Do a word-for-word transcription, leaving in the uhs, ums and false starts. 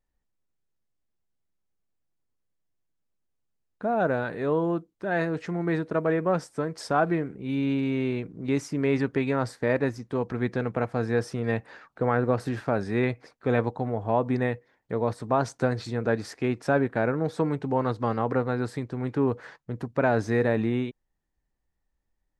Cara, eu, é, no último mês eu trabalhei bastante, sabe? E, e esse mês eu peguei umas férias e tô aproveitando para fazer assim, né? O que eu mais gosto de fazer, que eu levo como hobby, né? Eu gosto bastante de andar de skate, sabe, cara? Eu não sou muito bom nas manobras, mas eu sinto muito, muito prazer ali.